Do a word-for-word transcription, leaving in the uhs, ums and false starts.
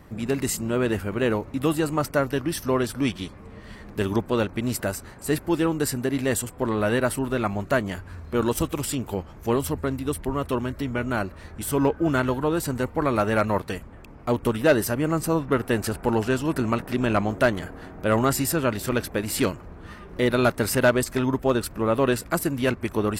Vida el diecinueve de febrero y dos días más tarde Luis Flores Luigi. Del grupo de alpinistas, seis pudieron descender ilesos por la ladera sur de la montaña, pero los otros cinco fueron sorprendidos por una tormenta invernal y solo una logró descender por la ladera norte. Autoridades habían lanzado advertencias por los riesgos del mal clima en la montaña, pero aún así se realizó la expedición. Era la tercera vez que el grupo de exploradores ascendía al pico de Orizaba.